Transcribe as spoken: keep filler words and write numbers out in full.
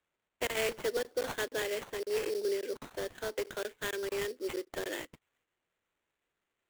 در ارتباط با خبررسانی اینگونه رخدادها به کارفرمایان وجود دارد.